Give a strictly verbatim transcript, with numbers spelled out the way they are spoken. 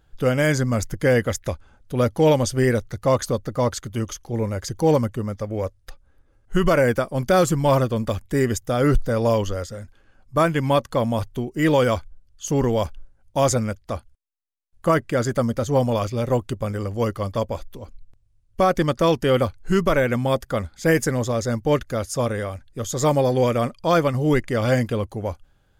työn ensimmäisestä keikasta tulee kolmas viidettä kaksituhattakaksikymmentäyksi kuluneeksi kolmekymmentä vuotta. Hypäreitä on täysin mahdotonta tiivistää yhteen lauseeseen. Bändin matkaan mahtuu iloja, surua, asennetta, kaikkea sitä, mitä suomalaiselle rockibändille voikaan tapahtua. Päätimme taltioida Hypäreiden matkan seitsemänosaiseen podcast-sarjaan, jossa samalla luodaan aivan huikea henkilökuva